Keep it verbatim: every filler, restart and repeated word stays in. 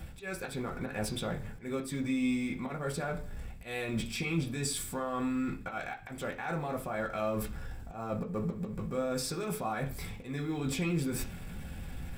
Just, actually no, not S, I'm sorry. I'm gonna go to the modifiers tab and change this from, uh, I'm sorry, add a modifier of uh, b -b -b -b -b solidify, and then we will change this